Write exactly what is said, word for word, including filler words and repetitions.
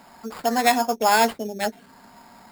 Tá na garrafa plástica, no metro.